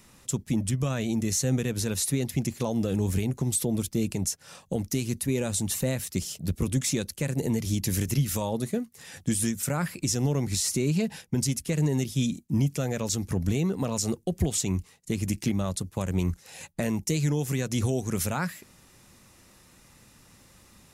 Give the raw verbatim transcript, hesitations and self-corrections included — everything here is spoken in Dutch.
Op in Dubai in december hebben zelfs tweeëntwintig landen een overeenkomst ondertekend om tegen tweeduizend vijftig de productie uit kernenergie te verdrievoudigen. Dus de vraag is enorm gestegen. Men ziet kernenergie niet langer als een probleem, maar als een oplossing tegen die klimaatopwarming. En tegenover ja, die hogere vraag